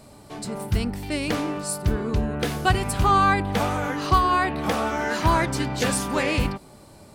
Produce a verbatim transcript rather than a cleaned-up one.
To think things through, but it's hard, hard, hard, hard, hard to just wait.